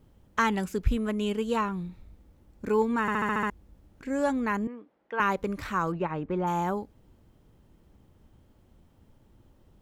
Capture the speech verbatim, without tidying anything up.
อ่านหนังสือพิมพ์วันนี้หรือยังรู้มาเรื่องนั้นกลายเป็นข่าวใหญ่ไปแล้ว